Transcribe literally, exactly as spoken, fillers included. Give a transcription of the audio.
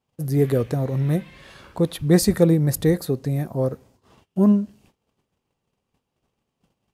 दिए गए होते हैं और उनमें कुछ बेसिकली मिस्टेक्स होती हैं और उन